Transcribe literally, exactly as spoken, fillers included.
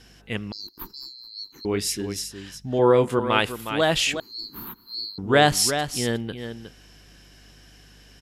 and my rejoices. Moreover, my flesh rest in